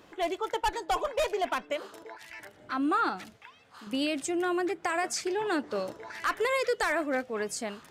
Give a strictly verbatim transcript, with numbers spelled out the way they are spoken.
Ready করতে পারতেন তখন বিয়ে দিলে পারতেন। আম্মা, বিয়ের জন্য আমাদের তাড়া ছিল না তো, আপনারাই তো তাড়াহুড়া করেছেন।